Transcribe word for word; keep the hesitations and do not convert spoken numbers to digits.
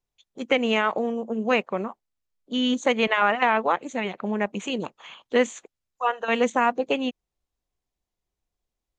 y tenía un, un hueco, ¿no? Y se llenaba de agua y se veía como una piscina. Entonces, cuando él estaba pequeñito,